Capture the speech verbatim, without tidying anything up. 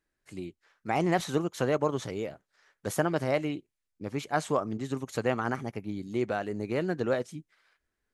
ليه؟ مع ان نفس الظروف الاقتصاديه برضه سيئه. بس انا متهيالي مفيش اسوأ من دي ظروف اقتصاديه معانا احنا كجيل. ليه بقى؟ لان جيلنا دلوقتي